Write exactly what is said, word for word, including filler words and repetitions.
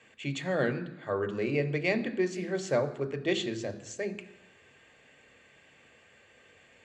She turned hurriedly and began to busy herself with the dishes at the sink.